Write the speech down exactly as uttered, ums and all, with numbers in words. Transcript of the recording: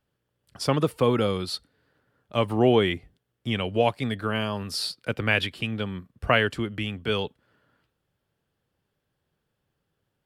some of the photos of Roy, you know, walking the grounds at the Magic Kingdom prior to it being built,